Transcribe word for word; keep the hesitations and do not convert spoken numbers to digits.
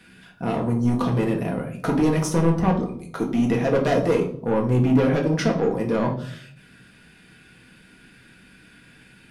uh, when you commit an error. It could be an external problem. It could be they had a bad day, or maybe they're having trouble and they'll